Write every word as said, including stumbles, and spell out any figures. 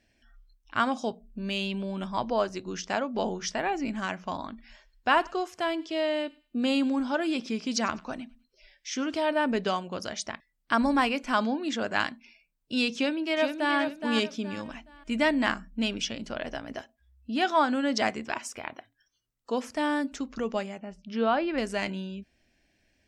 اما خب میمون‌ها بازیگوشتر و باهوشتر از این حرفان. بعد گفتن که میمون‌ها رو یکی یکی جمع کنیم. شروع کردن به دام گذاشتن. اما مگه تموم می‌شدن؟ این یکی رو می‌گرفتن، اون یکی میومد. دیدن نه، نمیشه اینطور ادامه داد. یه قانون جدید وضع کردن. گفتن توپ رو باید از جایی بزنید